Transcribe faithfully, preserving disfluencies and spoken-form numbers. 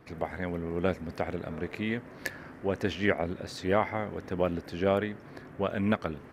البحرين والولايات المتحدة الأمريكية، وتشجيع السياحة والتبادل التجاري والنقل.